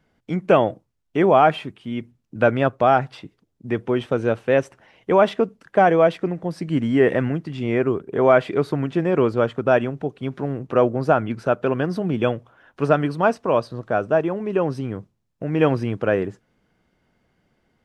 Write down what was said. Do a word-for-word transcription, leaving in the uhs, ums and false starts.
Então, eu acho que, da minha parte, depois de fazer a festa, eu acho que eu, cara, eu acho que eu não conseguiria, é muito dinheiro, eu acho, eu sou muito generoso, eu acho que eu daria um pouquinho para um, para alguns amigos, sabe? Pelo menos um milhão, para os amigos mais próximos, no caso, daria um milhãozinho, um milhãozinho para eles.